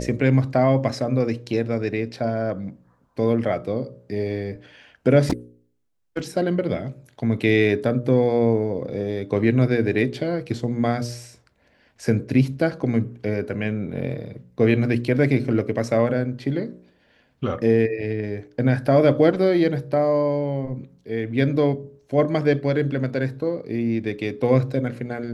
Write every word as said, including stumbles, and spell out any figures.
siempre hemos estado pasando de izquierda a derecha mm, todo el rato, eh, pero así universal en verdad, como que tanto eh, gobiernos de derecha que son más centristas, como eh, también eh, gobiernos de izquierda, que es lo que pasa ahora en Chile, Claro. eh, han estado de acuerdo y han estado eh, viendo formas de poder implementar esto y de que todos estén al final